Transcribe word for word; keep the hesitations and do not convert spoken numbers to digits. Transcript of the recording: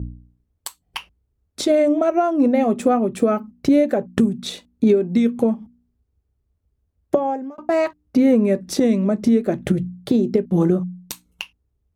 Ceng ma rangine ochwak ochwak tye ka tuc i odiko. Pol mapek tye i nget ceng ma tye ka tuc ki ite polo.